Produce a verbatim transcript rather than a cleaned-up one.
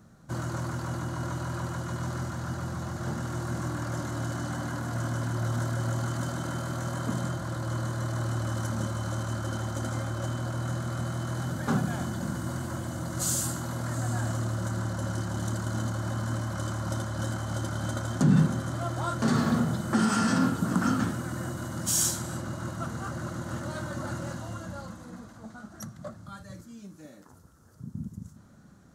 kiinteet.